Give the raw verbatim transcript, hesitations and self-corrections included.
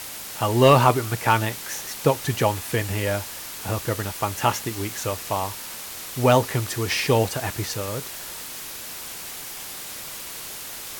Hello Habit Mechanics, it's Doctor John Finn here. I hope you're having a fantastic week so far. Welcome to a shorter episode.